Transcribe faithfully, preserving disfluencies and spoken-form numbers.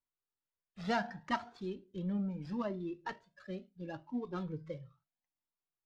Jacques Cartier est nommé joaillier attitré de la cour d'Angleterre.